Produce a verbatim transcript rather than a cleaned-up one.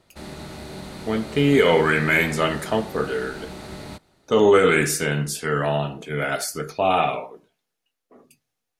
When Theo remains uncomforted, the lily sends her on to ask the cloud.